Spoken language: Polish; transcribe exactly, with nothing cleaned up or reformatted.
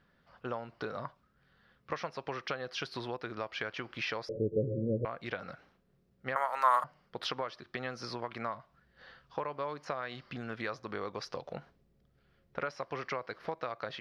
Leontyna, prosząc o pożyczenie trzysta złotych dla przyjaciółki siostry Ireny. Miała ona potrzebować tych pieniędzy z uwagi na chorobę ojca i pilny wjazd do Białegostoku. Teresa pożyczyła tę kwotę, a Kazik